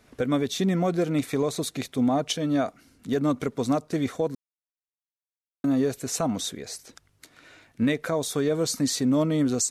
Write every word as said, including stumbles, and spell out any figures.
Prema većini modernih filosofskih tumačenja, jedna od prepoznatljivih odlika jeste samosvijest. Ne kao svojevrsni sinonim za